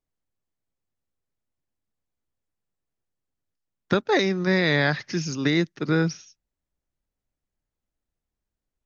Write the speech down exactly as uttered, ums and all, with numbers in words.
Também, né? Artes, letras.